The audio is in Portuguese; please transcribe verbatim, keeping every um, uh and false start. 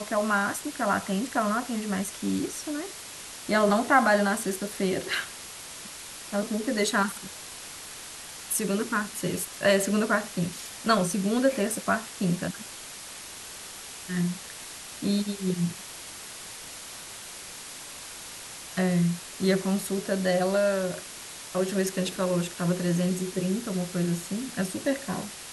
que é o máximo que ela atende, que ela não atende mais que isso, né? E ela não trabalha na sexta-feira. Ela tem que deixar segunda, quarta, sexta. É, segunda, quarta, quinta. Não, segunda, terça, quarta, quinta, né? É. E, é, e a consulta dela, a última vez que a gente falou, acho que tava trezentos e trinta, alguma coisa assim. É super caro.